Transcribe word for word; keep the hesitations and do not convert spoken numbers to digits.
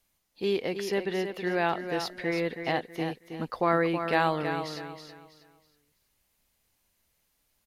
He exhibited throughout this period at the Macquarie Galleries.